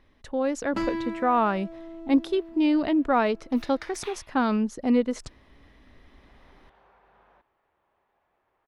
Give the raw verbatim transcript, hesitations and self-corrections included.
Toys are put to dry and keep new and bright until Christmas comes and it is